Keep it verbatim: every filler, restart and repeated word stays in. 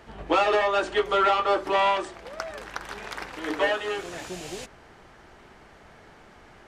Well done, let's give them a round of applause.